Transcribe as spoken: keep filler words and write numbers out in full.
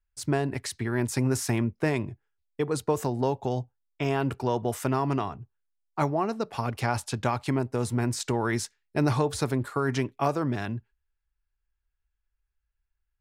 men experiencing the same thing. It was both a local and global phenomenon. I wanted the podcast to document those men's stories in the hopes of encouraging other men